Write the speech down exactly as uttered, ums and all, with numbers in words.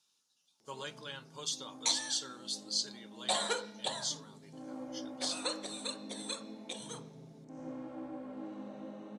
The Lakeland Post Office serves the city of Lakeland and surrounding townships.